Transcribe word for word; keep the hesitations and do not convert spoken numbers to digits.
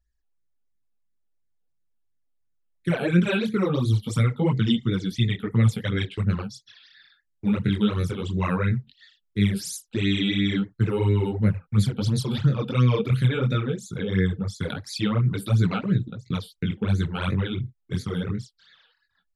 Claro, eran reales, pero los, los pasaron como películas de cine. Creo que van a sacar, de hecho, una más, una película más de los Warren. Este, pero bueno, no sé, pasamos a otro, otro, otro género tal vez. Eh, no sé, acción. ¿Ves las de Marvel? Las, las películas de Marvel, de eso de héroes.